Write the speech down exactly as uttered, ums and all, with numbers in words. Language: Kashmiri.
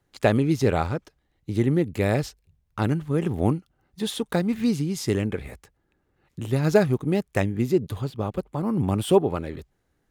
تمہ وز راحت ییٚلہ مےٚ گیس انن وٲلۍ ووٚن ز سُہ کمہ وز ییہ سلنڈر ہیتھ، لہذا ہیوٚک مےٚ تمہ وز دۄہس باپت پنن منصوبہٕ بنٲوتھ۔